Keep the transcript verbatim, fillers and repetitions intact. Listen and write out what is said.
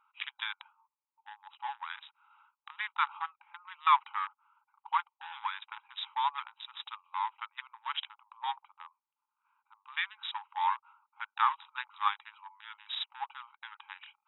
He did, almost always, believed that Henry loved her, and quite always that his father and sister loved and even wished her to belong to them. And believing so far, her doubts and anxieties were merely sportive irritation.